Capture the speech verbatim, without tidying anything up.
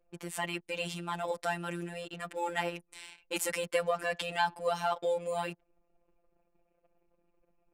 Ite wharepere hi mana o taimaru nui ina pōnei. I tuki te waka ki nā kuaha o mua i